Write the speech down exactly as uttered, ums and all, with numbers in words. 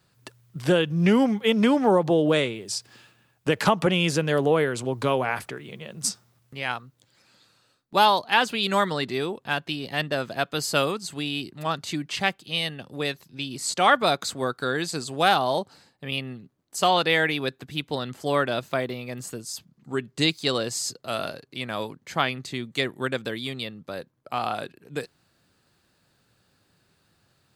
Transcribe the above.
the num- innumerable ways that companies and their lawyers will go after unions. Yeah. Well, as we normally do at the end of episodes, we want to check in with the Starbucks workers as well. I mean, solidarity with the people in Florida fighting against this ridiculous, uh, you know, trying to get rid of their union. But uh, the